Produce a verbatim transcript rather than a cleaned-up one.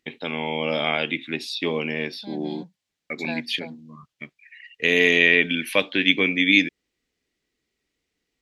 mettano a riflessione sulla Mh-mh. condizione Certo. umana. E il fatto di condividere